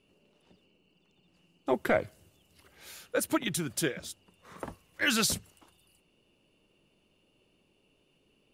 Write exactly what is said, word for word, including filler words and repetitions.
Okay. Let's put you to the test. Here's a